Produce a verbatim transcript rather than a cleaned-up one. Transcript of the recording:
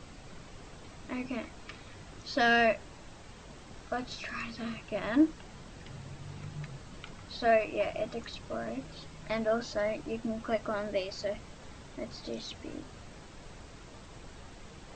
Okay, so let's try that again. So yeah, it explodes, and also you can click on these. So let's do speed.